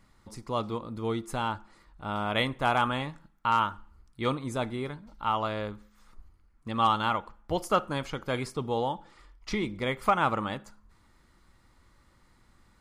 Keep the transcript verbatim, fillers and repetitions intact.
ocitla dvojica Rein Taaramäe a Jon Izagir, ale nemala nárok. Podstatné však takisto bolo, či Greg Van Avermaet